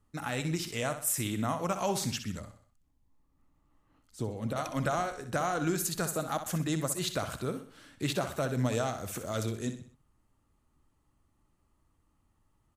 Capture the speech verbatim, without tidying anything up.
eigentlich eher Zehner oder Außenspieler. So, und da, und da, da löst sich das dann ab von dem, was ich dachte. Ich dachte halt immer, ja, also in,